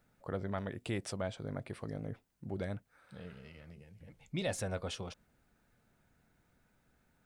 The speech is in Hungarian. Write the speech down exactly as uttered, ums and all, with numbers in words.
akkor azért már meg két szobás azért meg ki fog jönni Budán. Igen, igen, igen. igen. Mi lesz ennek a sors?